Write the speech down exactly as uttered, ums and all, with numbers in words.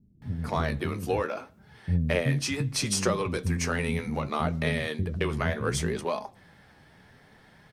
client do in Florida. And she she'd struggled a bit through training and whatnot, and it was my anniversary as well.